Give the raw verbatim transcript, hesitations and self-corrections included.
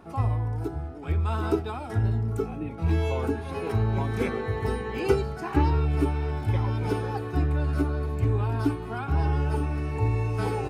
far away, my darling. I need to keep hard to sit one day. Each time I think of you, I cry.